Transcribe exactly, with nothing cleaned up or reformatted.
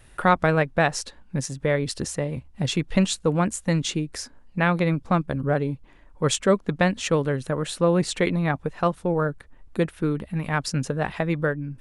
"Crop I like best," Missus Bear used to say, as she pinched the once thin cheeks, now getting plump and ruddy, or stroked the bent shoulders that were slowly straightening up with healthful work, good food, and the absence of that heavy burden